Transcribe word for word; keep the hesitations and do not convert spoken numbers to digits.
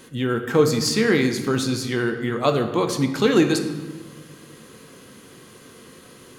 your Cozy series versus your, your other books. I mean, clearly this